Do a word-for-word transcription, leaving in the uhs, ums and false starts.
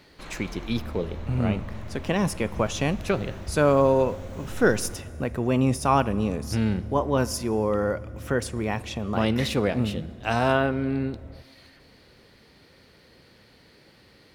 treated equally, mm-hmm. right? So can I ask you a question? Sure, yeah. So first, like when you saw the news, mm. what was your first reaction like? My initial reaction? Mm. Um,